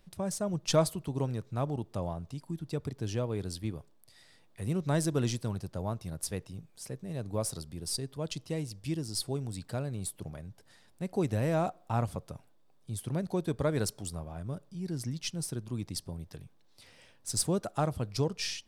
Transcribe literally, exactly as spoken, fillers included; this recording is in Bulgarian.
Това е само част от огромният набор от таланти, които тя притежава и развива. Един от най-забележителните таланти на Цвети, след нейният глас разбира се, е това, че тя избира за свой музикален инструмент не кой да е, а арфата. Инструмент, който я прави разпознаваема и различна сред другите изпълнители. Със своята арфа Джордж